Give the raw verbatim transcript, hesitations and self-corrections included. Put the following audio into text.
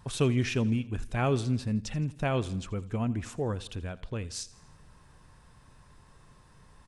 So you shall meet with thousands and ten thousands who have gone before us to that place.